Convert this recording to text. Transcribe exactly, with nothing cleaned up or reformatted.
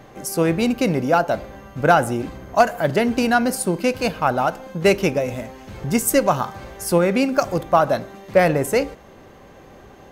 soybean के निर्यातक Brazil और अर्जेंटीना में सूखे के हालात देखे गए हैं, जिससे वहां सोयाबीन का उत्पादन पहले से